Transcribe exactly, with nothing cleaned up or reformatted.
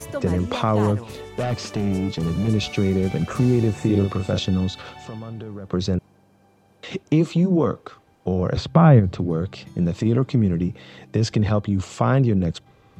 that empower backstage and administrative and creative theater professionals from underrepresented. If you work or aspire to work in the theater community, this can help you find your next